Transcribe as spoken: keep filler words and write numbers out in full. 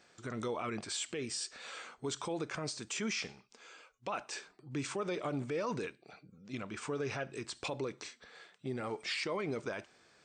was going to go out into space, was called a Constitution. But before they unveiled it, you know, before they had its public, you know, showing of that,